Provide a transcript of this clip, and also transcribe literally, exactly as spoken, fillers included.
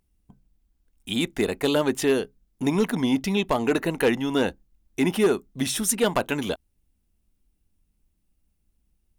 ഈ തിരക്കെല്ലാം വെച്ച് നിങ്ങൾക്ക് മീറ്റിംഗിൽ പങ്കെടുക്കാൻ കഴിഞ്ഞൂന്ന് എനിക്ക് വിശ്വസിക്കാൻ പറ്റണില്ല.